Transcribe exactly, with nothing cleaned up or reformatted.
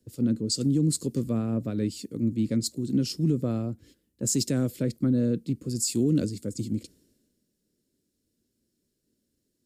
von einer größeren Jungsgruppe war, weil ich irgendwie ganz gut in der Schule war, dass ich da vielleicht meine, die Position, also ich weiß nicht, wie